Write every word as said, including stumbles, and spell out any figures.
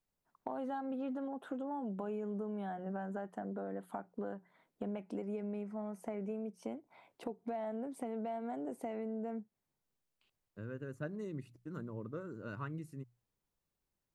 O yüzden bir girdim oturdum ama bayıldım yani. Ben zaten böyle farklı yemekleri yemeyi falan sevdiğim için çok beğendim. Seni beğenmen de sevindim. Evet evet, sen ne yemiştin hani orada? E, hangisini?